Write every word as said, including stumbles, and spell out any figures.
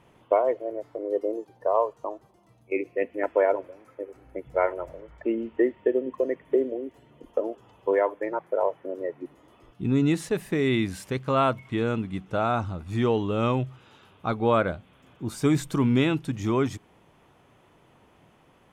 pais, né, minha família é bem musical, então eles sempre me apoiaram muito, sempre me incentivaram na música e desde cedo eu me conectei muito, então foi algo bem natural assim na minha vida. E no início você fez teclado, piano, guitarra, violão, agora o seu instrumento de hoje